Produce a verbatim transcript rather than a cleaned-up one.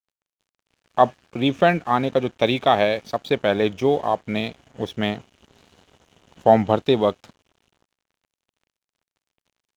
अब रिफ़ंड आने का जो तरीका है, सबसे पहले जो आपने उसमें फ़ॉर्म भरते वक़्त